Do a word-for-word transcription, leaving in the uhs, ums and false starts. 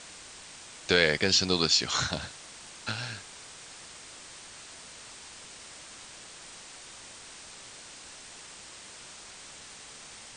对，更深度的喜欢。